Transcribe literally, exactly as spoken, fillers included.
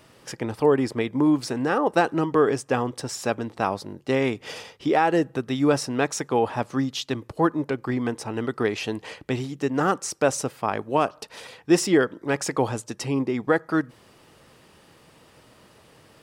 Mexican authorities made moves, and now that number is down to seven thousand a day. He added that the U S and Mexico have reached important agreements on immigration, but he did not specify what. This year, Mexico has detained a record